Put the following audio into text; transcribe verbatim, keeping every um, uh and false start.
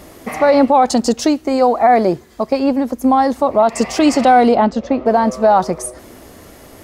It's very important to treat the O early, okay, even if it's mild foot rot, to treat it early and to treat with antibiotics.